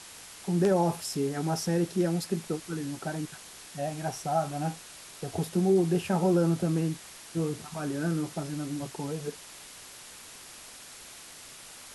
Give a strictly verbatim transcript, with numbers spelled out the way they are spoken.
com The Office. É uma série que é um escritor, o cara é engraçado, né? Eu costumo deixar rolando também, eu trabalhando, fazendo alguma coisa.